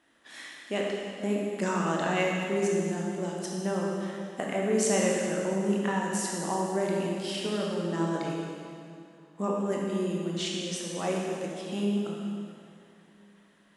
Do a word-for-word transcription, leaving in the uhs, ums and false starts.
Yet, thank God, I have reason enough left to know that every sight of her only adds to an already incurable malady. What will it be when she is the wife of the king of